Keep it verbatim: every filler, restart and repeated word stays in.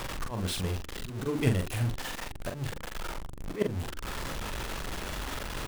Promise me you'll go in it and, and win.